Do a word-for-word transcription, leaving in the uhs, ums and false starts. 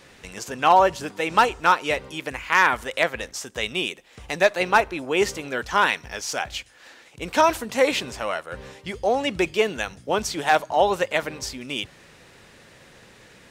is the knowledge that they might not yet even have the evidence that they need, and that they might be wasting their time as such. In confrontations, however, you only begin them once you have all of the evidence you need.